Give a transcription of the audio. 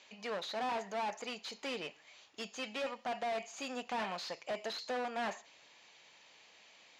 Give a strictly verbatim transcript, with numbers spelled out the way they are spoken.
идешь, раз, два, три, четыре, и тебе выпадает синий камушек. Это что у нас?